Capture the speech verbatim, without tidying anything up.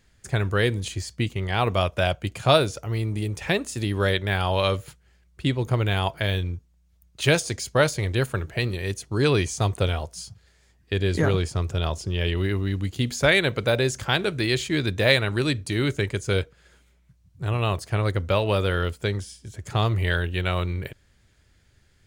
it's kind of brave that she's speaking out about that, because, I mean, the intensity right now of people coming out and just expressing a different opinion, it's really something else. It is yeah. really something else. And yeah, we, we we keep saying it, but that is kind of the issue of the day. And I really do think it's a, I don't know, it's kind of like a bellwether of things to come here, you know, and